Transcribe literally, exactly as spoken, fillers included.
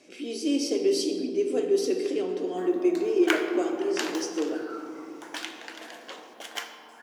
Puisée, celle-ci lui dévoile le secret entourant le bébé et la couardise d'Esteban.